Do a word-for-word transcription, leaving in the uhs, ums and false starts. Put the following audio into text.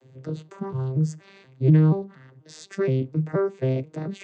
those prongs, you know, straight and perfect. I was